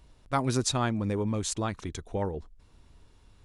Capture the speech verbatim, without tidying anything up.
That was a time when they were most likely to quarrel.